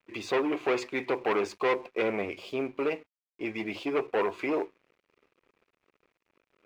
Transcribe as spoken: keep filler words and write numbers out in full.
El episodio fue escrito por Scott M. Gimple y dirigido por Phil